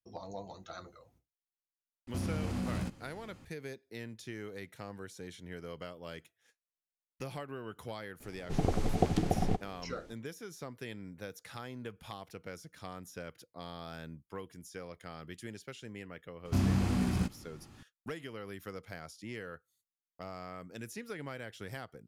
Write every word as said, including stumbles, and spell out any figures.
a long, long, long time ago. So, all right, I want to pivot into a conversation here, though, about like the hardware required for the actual performance. Um, sure. And this is something that's kind of popped up as a concept on Broken Silicon between especially me and my co-host in these episodes regularly for the past year. Um, and it seems like it might actually happen.